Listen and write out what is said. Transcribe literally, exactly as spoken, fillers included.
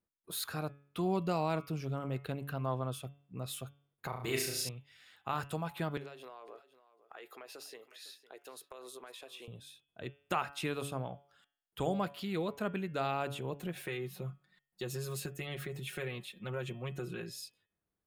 Os caras toda hora estão jogando mecânica nova na sua, na sua cabeça, assim. Ah, toma aqui uma habilidade nova. Aí começa simples. Aí tem uns puzzles mais chatinhos. Aí tá, tira da sua mão. Toma aqui outra habilidade, outro efeito. E às vezes você tem um efeito diferente. Na verdade, muitas vezes.